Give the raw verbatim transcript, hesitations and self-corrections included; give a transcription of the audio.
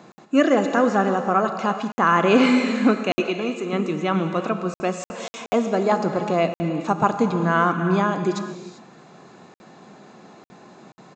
In realtà usare la parola capitare, ok, che noi insegnanti usiamo un po' troppo spesso, è sbagliato perché mh, fa parte di una mia dec-